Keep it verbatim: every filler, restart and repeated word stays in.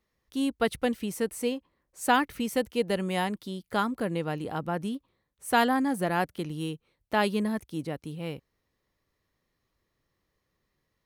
کی پچپن فیصد سے ساٹھ فیصد کے درمیان کی کام کرنے والی آبادی سالانہ زراعت کے لیے تعینات کی جاتی ہے۔